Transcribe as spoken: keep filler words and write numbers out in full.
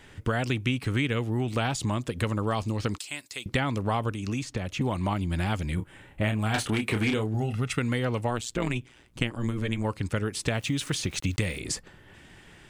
Bradley B. Cavito ruled last month that Governor Ralph Northam can't take down the Robert E. Lee statue on Monument Avenue. And last week, Cavito ruled Richmond Mayor LeVar Stoney can't remove any more Confederate statues for sixty days.